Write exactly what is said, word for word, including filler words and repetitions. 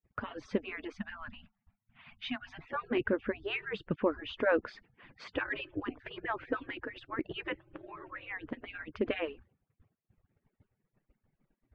caused severe disability. She was a filmmaker for years before her strokes, starting when female filmmakers were even more rare than they are today.